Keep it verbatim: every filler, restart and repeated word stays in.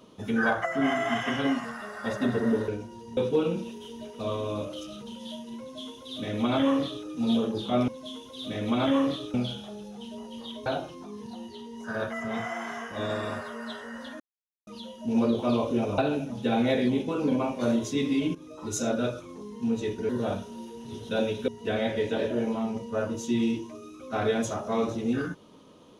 mungkin waktu mungkin kan pasti berbeda. Walaupun uh, memang memerlukan memang sangat uh, memerlukan waktu yang lama. Janger ini pun memang tradisi di desa adat Musik Triburan, dan ikut Janger Kecak itu memang tradisi tarian sakral di sini.